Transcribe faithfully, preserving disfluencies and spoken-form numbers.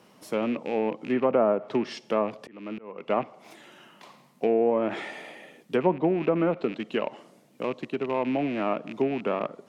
Och vi var där torsdag till och med lördag. Och det var goda möten tycker jag. Jag tycker det var många goda